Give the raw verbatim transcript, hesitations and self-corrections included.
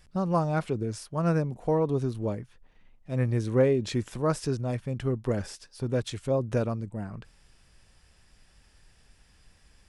Not long after this, one of them quarreled with his wife, and in his rage he thrust his knife into her breast so that she fell dead on the ground.